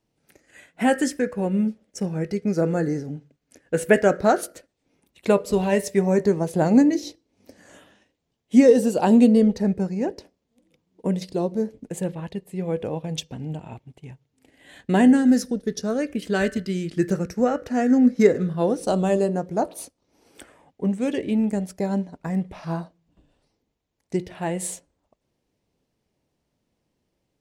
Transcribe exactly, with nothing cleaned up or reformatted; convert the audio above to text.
Herzlich willkommen zur heutigen Sommerlesung. Das Wetter passt. Ich glaube, so heiß wie heute war es lange nicht. Hier ist es angenehm temperiert und ich glaube, es erwartet Sie heute auch ein spannender Abend hier. Mein Name ist Ruth Wieczorek, ich leite die Literaturabteilung hier im Haus am Mailänder Platz und würde Ihnen ganz gern ein paar Details